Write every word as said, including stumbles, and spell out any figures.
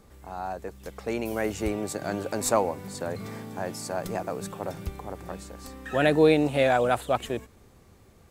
Uh, the, the cleaning regimes and, and so on. So uh, it's, uh, yeah, that was quite a, quite a process. When I go in here, I would have to actually